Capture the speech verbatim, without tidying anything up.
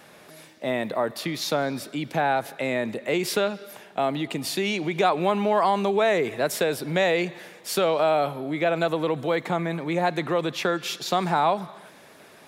and our two sons, Epaph and Asa. Um, you can see we got one more on the way. That says May. So uh, we got another little boy coming. We had to grow the church somehow.